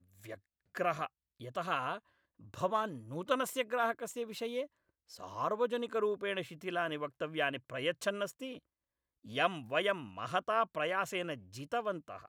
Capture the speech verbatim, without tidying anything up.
व्यग्रः यतः भवान् नूतनस्य ग्राहकस्य विषये सार्वजनिकरूपेण शिथिलानि वक्तव्यानि प्रयच्छन् अस्ति, यं वयं महता प्रयासेन जितवन्तः।